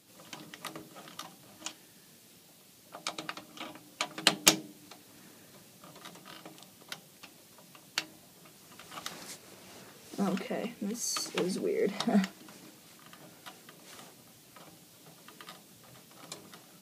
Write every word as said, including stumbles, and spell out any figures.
Okay, this is weird.